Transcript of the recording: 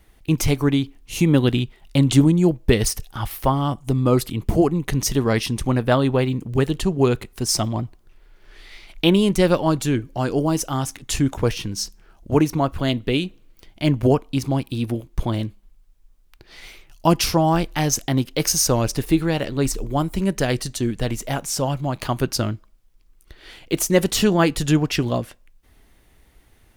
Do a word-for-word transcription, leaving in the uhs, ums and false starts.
Integrity, humility, and doing your best are far the most important considerations when evaluating whether to work for someone. Any endeavor I do, I always ask two questions. What is my plan B? And what is my evil plan? I try as an exercise to figure out at least one thing a day to do that is outside my comfort zone. It's never too late to do what you love.